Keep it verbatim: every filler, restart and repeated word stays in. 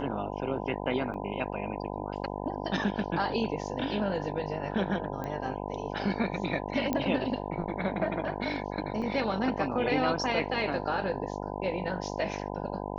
だからそれは絶対嫌なんで、やっぱやめときます。あ、いいですね。今の自分じゃなくなるのは嫌だっていい。え、でもなんかこれを変えたいとかあるんですか？やり直したいこと。